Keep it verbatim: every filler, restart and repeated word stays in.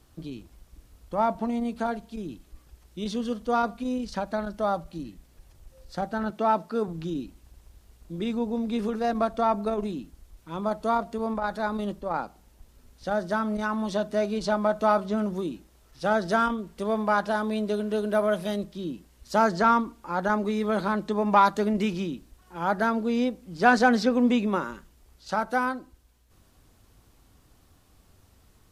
तो आप पुणे निखार की इस उजुर तो आपकी साताना तो आपकी साताना तो आप कब गी बीगु गुमगी फुड़वे बा तो आप गौड़ी आंबा तो आप तुम बाटा अमीन तो आप सास जाम न्यामु सत्यागी सांबा तो आप जन हुई सास जाम तुम बाटा अमीन दगन दगन डबल फैन की सास जाम आदम को इबर खान तुम बाटा गंदगी आदम को इब जासान सुकुन बिगमा सातान